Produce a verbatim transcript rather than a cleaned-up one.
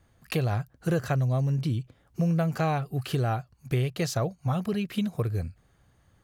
उखेला रोखा नङामोन दि मुंदांखा उखिला बे केसाव माबोरै फिन हरगोन।